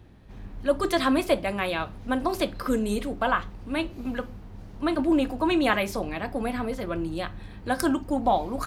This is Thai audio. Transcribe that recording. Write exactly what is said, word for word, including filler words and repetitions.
แล้วกูจะทำให้เสร็จยังไงอ่ะมันต้องเสร็จคืนนี้ถูกปะล่ะไม่ไม่กับพรุ่งนี้กูก็ไม่มีอะไรส่งไงถ้ากูไม่ทำให้เสร็จวันนี้อ่ะแล้วคือลูกกูบอกลูก